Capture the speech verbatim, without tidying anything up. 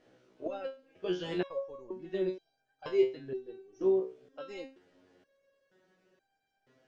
وتوجه نحو حلول. لذلك قضية الأجور، قضية